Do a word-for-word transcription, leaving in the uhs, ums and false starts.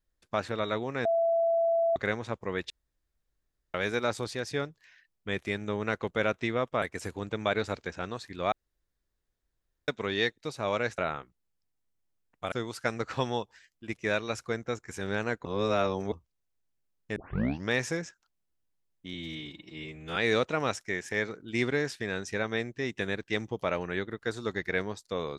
espacio a la laguna. Lo queremos aprovechar a través de la asociación, metiendo una cooperativa para que se junten varios artesanos y lo hagan. De proyectos ahora está para estoy buscando cómo liquidar las cuentas que se me han acomodado en meses y, y no hay de otra más que ser libres financieramente y tener tiempo para uno. Yo creo que eso es lo que queremos todos.